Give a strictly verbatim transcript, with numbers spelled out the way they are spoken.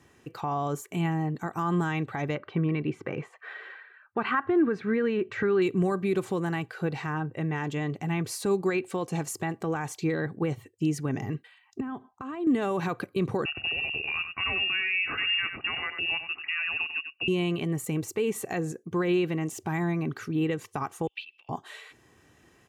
calls and our online private community space. What happened was really, truly more beautiful than I could have imagined, and I'm so grateful to have spent the last year with these women. Now, I know how important being in the same space as brave and inspiring and creative, thoughtful people.